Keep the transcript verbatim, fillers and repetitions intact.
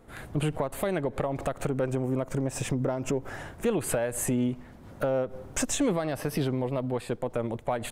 Na przykład fajnego prompta, który będzie mówił, na którym jesteśmy branchu, wielu sesji, e, przetrzymywania sesji, żeby można było się potem odpalić